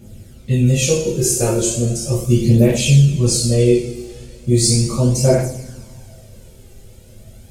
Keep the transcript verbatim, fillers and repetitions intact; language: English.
Initial establishment of the connection was made using contact